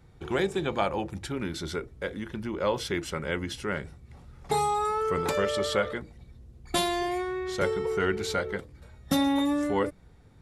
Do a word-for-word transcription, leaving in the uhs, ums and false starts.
The great thing about open tunings is that you can do L shapes on every string. From the first to second, second, third to second, fourth.